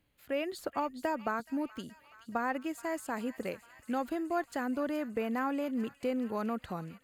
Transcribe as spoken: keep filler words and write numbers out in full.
Friends of the Bagmati ᱵᱟᱨᱜᱮᱥᱟᱭ ᱥᱟᱹᱦᱤᱛ ᱨᱮ ᱱᱚᱵᱷᱮᱢᱵᱚᱨ ᱪᱟᱸᱫᱳ ᱨᱮ ᱵᱮᱱᱟᱣ ᱞᱮᱱ ᱢᱤᱫᱴᱟᱝ ᱜᱚᱱᱚᱴᱷᱚᱱ ᱾